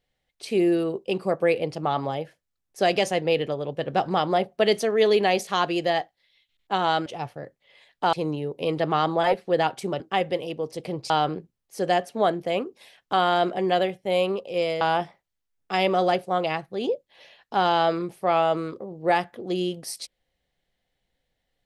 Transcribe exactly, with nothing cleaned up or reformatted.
to incorporate into mom life. So I guess I made it a little bit about mom life, but it's a really nice hobby that um, effort uh, continue into mom life without too much. I've been able to continue. Um, so that's one thing. Um, another thing is uh, I am a lifelong athlete um, from rec leagues to